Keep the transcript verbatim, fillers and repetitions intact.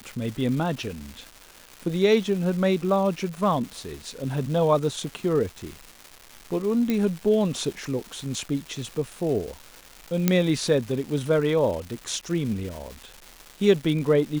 may be imagined, for the agent had made large advances and had no other security. But Undy had borne such looks and speeches before, and merely said that it was very odd, extremely odd. He had been greatly